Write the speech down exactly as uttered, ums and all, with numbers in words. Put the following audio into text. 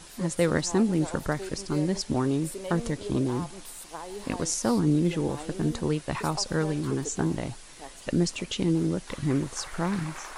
As they were assembling for breakfast on this morning, Arthur came in. It was so unusual for them to leave the house early on a Sunday that Mister Channing looked at him with surprise.